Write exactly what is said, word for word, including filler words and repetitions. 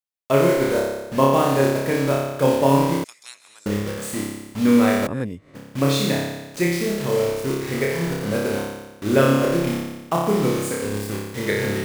ꯑꯔꯣꯏꯕꯗ ꯃꯄꯥꯡꯒꯜ ꯑꯀꯟꯕ ꯀꯝꯄꯥꯎꯟꯒꯤ ꯂꯩꯕ ꯑꯁꯤ ꯅꯨꯡꯉꯥꯏꯕ ꯑꯃꯅꯤ꯫ ꯃꯁꯤꯅ ꯆꯦꯛꯁꯤꯟ ꯊꯧꯔꯥꯡꯁꯨ ꯍꯦꯟꯒꯠꯍꯟꯕꯇ ꯅꯠꯇꯅ ꯂꯝ ꯑꯗꯨꯒꯤ ꯑꯄꯨꯟꯕ ꯃꯁꯛ ꯑꯗꯨꯁꯨ ꯍꯦꯟꯒꯠꯍꯜꯂꯤ꯫